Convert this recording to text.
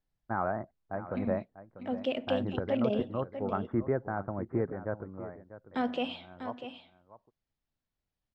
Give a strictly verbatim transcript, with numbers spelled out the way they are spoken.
nào đấy, đấy kiểu Ừ. như thế. Ok ok, Đấy thì tớ sẽ tôi nốt chi- để. nốt cố gắng chi tiết ra xong rồi chia tiền cho từng người Ok. à, góp